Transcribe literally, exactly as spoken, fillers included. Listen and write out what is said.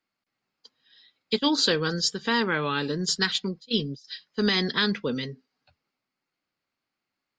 It also runs the Faroe Islands national teams for men and women.